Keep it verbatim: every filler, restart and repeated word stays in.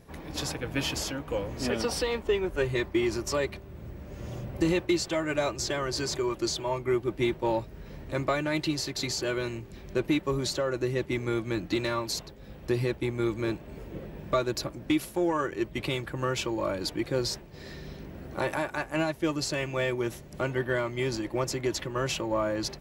It's just like a vicious circle. It's, yeah. It's the same thing with the hippies. It's like the hippies started out in San Francisco with a small group of people, and by nineteen sixty-seven, the people who started the hippie movement denounced the hippie movement by the time before it became commercialized, because I, I and I feel the same way with underground music. Once it gets commercialized,